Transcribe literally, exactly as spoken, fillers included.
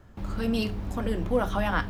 เคยมีคนอื่นพูดกับเขายังอะ